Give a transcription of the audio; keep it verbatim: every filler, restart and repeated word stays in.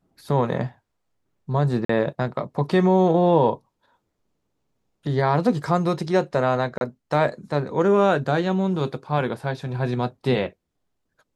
そうね。マジで、なんかポケモンを、いや、あの時感動的だったな。なんかだ、だ、俺はダイヤモンドとパールが最初に始まって、